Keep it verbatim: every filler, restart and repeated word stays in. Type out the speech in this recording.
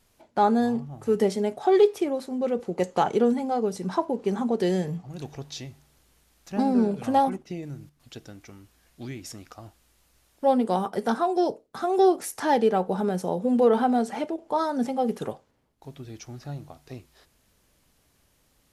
나는 아, 그 대신에 퀄리티로 승부를 보겠다 이런 생각을 지금 하고 있긴 하거든. 아무래도 그렇지. 음, 트렌드랑 그냥 퀄리티는 어쨌든 좀 우위에 있으니까. 그러니까 일단 한국 한국 스타일이라고 하면서 홍보를 하면서 해볼까 하는 생각이 들어. 그것도 되게 좋은 생각인 것 같아.